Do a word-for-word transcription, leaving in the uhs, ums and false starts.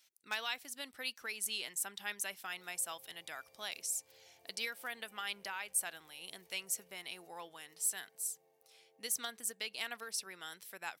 My life has been pretty crazy, and sometimes I find myself in a dark place. A dear friend of mine died suddenly, and things have been a whirlwind since. This month is a big anniversary month for that